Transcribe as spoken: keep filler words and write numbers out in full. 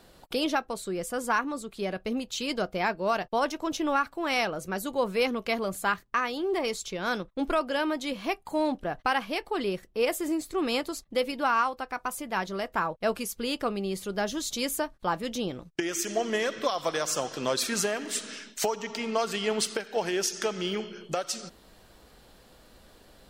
Quem já possui essas armas, o que era permitido até agora, pode continuar com elas, mas o governo quer lançar ainda este ano um programa de recompra para recolher esses instrumentos devido à alta capacidade letal. É o que explica o ministro da Justiça, Flávio Dino. Nesse momento, a avaliação que nós fizemos foi de que nós íamos percorrer esse caminho da